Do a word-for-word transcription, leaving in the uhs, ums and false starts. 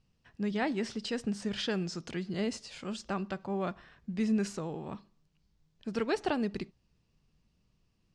Но я, если честно, совершенно затрудняюсь, что же там такого бизнесового. С другой стороны, при...